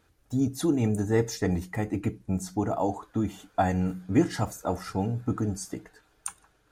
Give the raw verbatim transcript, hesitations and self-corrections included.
Die zunehmende Selbständigkeit Ägyptens wurde auch durch einen Wirtschaftsaufschwung begünstigt.